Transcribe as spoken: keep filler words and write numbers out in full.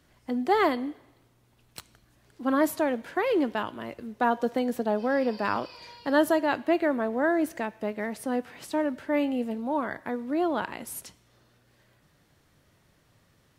And then, when I started praying about my about the things that I worried about, and as I got bigger, my worries got bigger, so I started praying even more. I realized